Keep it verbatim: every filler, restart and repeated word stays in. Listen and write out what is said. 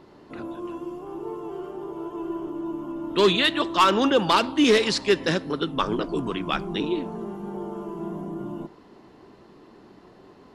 तो ये जो कानून मादी है, इसके तहत मदद मांगना कोई बुरी बात नहीं है।